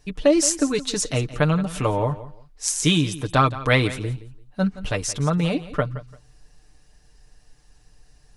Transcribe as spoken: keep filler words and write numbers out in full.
He placed the witch's apron on the floor, seized the dog bravely, and placed him on the apron.